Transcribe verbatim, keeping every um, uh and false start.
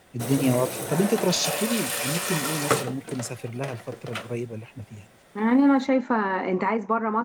الدنيا واضحة. طب أنتِ ترشحي لي أماكن إيه مثلًا ممكن أسافر لها الفترة القريبة اللي إحنا فيها؟ يعني أنا شايفة أنت عايز برّه مصر؟